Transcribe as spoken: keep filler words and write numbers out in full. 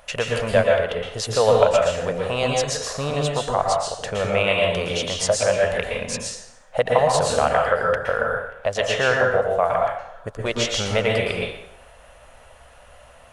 should have conducted his filibustering with hands as clean as were possible to a man engaged in such undertakings, had also not occurred to her as a charitable thought with which to mitigate